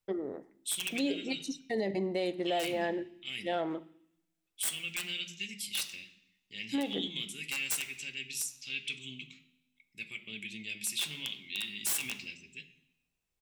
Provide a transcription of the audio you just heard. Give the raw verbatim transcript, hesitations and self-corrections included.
Hı. Sonra beni Bir aradı. geçiş dönemindeydiler Aynen, yani. aynen. Yani. Sonra beni aradı, dedi ki işte yani Ne dedi? olmadı. Genel sekreterle biz talepte bulunduk departmana birinin gelmesi için ama e, istemediler dedi.